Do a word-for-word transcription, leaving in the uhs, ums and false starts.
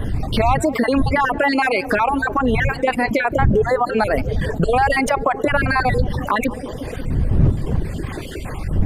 खेळाची खरी मजा आता येणार आहे, कारण आपण या विद्यार्थ्यांचे आता डोळे बनणार आहे, डोळ्याला यांच्या पट्टे राहणार आहे आणि